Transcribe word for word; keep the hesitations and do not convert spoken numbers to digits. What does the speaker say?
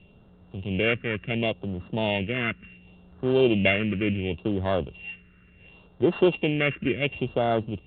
and can therefore come up in the small gaps created by individual tree harvests. This system must be exercised with